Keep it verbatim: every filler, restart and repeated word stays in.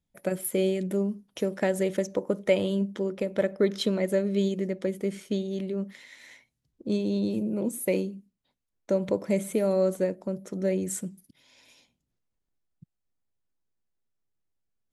Tá cedo, que eu casei faz pouco tempo, que é pra curtir mais a vida e depois ter filho. E não sei, tô um pouco receosa quanto tudo a isso.